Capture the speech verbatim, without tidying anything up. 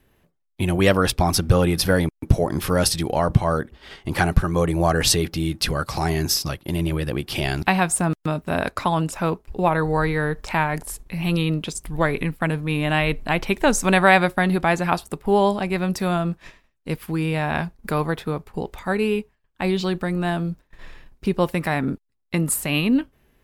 you know, we have a responsibility. It's very important for us to do our part in kind of promoting water safety to our clients, like in any way that we can. I have some of the Collins Hope Water Warrior tags hanging just right in front of me. And I, I take those whenever I have a friend who buys a house with a pool, I give them to them. If we uh, go over to a pool party, I usually bring them. People think I'm insane